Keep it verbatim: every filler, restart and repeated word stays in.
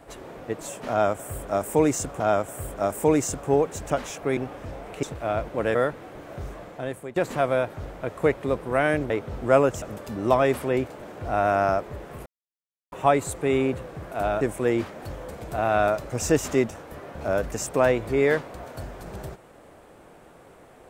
It's uh, uh, fully, uh, uh, fully supports touchscreen, uh, whatever. And if we just have a, a quick look around, a relatively lively, uh, high speed, uh, relatively uh, persisted uh, display here.